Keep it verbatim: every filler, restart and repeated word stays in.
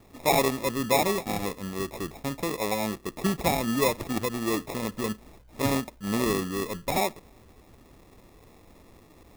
Pardon everybody, I am Richard Hunter, along with the two-time U F C heavyweight champion, Frank Mir. You're about